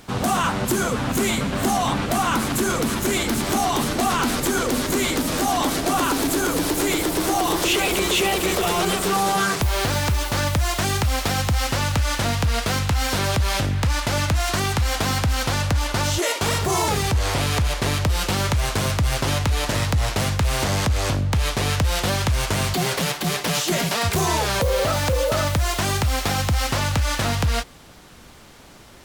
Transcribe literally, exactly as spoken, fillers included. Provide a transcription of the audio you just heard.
One, two, three, four. One, two, three, four. One, two, three, four. One, two, three, four. Shake it, shake it on the floor.